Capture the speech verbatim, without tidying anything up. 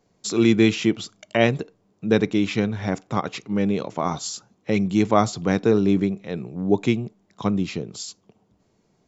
leadership and dedication have touched many of us and give us better living and working conditions.